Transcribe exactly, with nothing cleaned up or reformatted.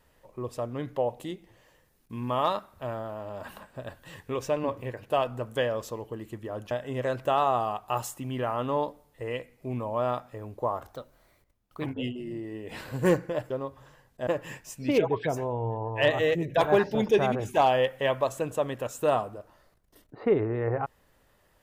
lo sanno in pochi, ma eh, lo sanno in realtà davvero solo quelli che viaggiano. In realtà Asti-Milano è un'ora e un quarto, quindi eh, sì, diciamo diciamo, è, è, da quel punto di vista è, è abbastanza a metà strada. Sì,